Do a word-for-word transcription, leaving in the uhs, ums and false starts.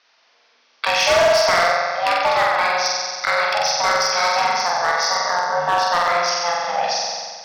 Això obstant, hi ha terraplens en aquests trams que ja s'alcen al punt dels barrancs del través.